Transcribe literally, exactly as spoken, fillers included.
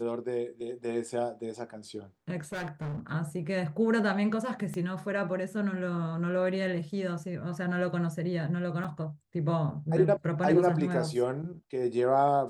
alrededor de, de, de esa, de esa canción. Exacto, así que descubro también cosas que si no fuera por eso no lo, no lo habría elegido, sí, o sea, no lo conocería, no lo conozco, tipo, Hay me una, propone hay una cosas nuevas. aplicación que lleva